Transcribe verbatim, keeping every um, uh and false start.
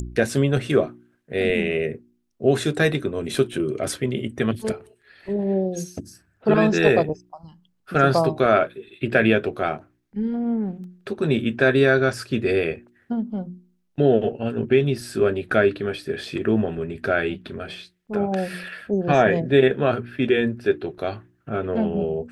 休みの日は、うんえー欧州大陸の方にしょっちゅう遊びに行ってましうん。た。おー、フそランスとかでれで、すかね。フランスと違う。かイタリアとか、うん。うん、特にイタリアが好きで、うん。もう、あの、ベニスはにかい行きましたし、ローマもにかい行きました。おー、いいですはい。ね。で、まあ、フィレンツェとか、あうんうん。の